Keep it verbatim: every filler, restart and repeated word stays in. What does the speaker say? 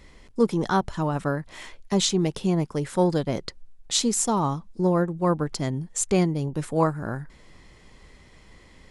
Looking up, however, as she mechanically folded it, she saw Lord Warburton standing before her.